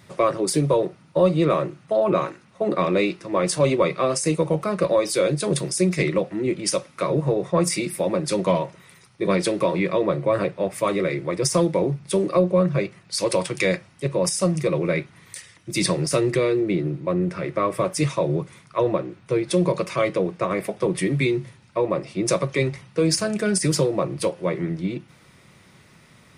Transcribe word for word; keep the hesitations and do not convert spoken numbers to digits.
八號宣布，愛爾蘭、波蘭、匈牙利同埋塞爾維亞四個國家嘅外長將會從星期六五月二十九號開始訪問中國。呢個係中國與歐盟關係惡化以嚟，為咗修補中歐關係所作出嘅一個新嘅努力。自從新疆棉問題爆發之後，歐盟對中國嘅態度大幅度轉變。歐盟譴責北京對新疆少數民族維吾爾